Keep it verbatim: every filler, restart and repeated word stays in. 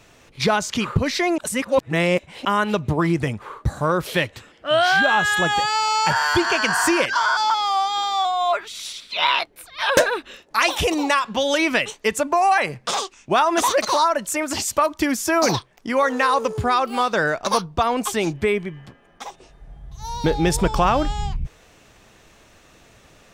Just keep pushing on the breathing. Perfect. Just like that. I think I can see it. Oh, shit. I cannot believe it. It's a boy. Well, Miss McCloud, it seems I spoke too soon. You are now the proud mother of a bouncing baby. M- Miss McCloud?